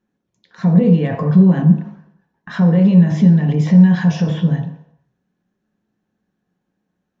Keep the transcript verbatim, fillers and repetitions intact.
Jauregiak, orduan, Jauregi Nazional izena jaso zuen.